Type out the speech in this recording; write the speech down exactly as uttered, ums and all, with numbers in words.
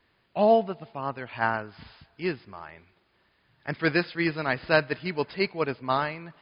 All that the Father has is mine. And for this reason I said that he will take what is mine